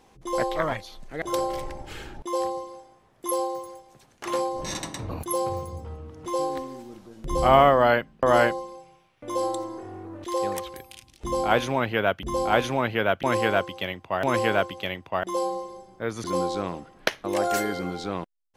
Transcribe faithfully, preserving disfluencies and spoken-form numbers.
All right. I got. All right. All right. Healing speed. I just want to hear that. Be I just want to hear that. Want to hear that beginning part. I want to hear that beginning part. As this in the zone. I like it is in the zone.